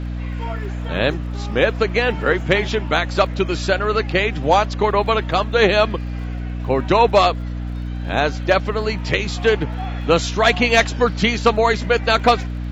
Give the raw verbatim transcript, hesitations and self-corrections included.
And Smith again, very patient, backs up to the center of the cage, wants Cordoba to come to him. Cordoba has definitely tasted the striking expertise of Maury Smith. Now comes